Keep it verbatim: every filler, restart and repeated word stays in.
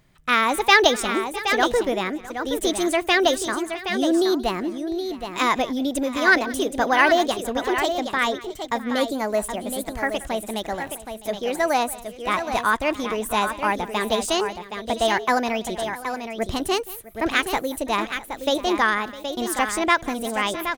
As a foundation, As a foundation so don't poo-poo them. So don't These poo-poo teachings them. Are foundational. These teachings are foundational. You need them. You need them. Uh, but you need to move beyond uh, them too. But what are they again? So we can take the bite of making a list here. This is the perfect place to make a list. So here's the list that the author of Hebrews says are the foundation, but they are elementary teachings. Repentance from acts that lead to death, faith in God, instruction about cleansing rites,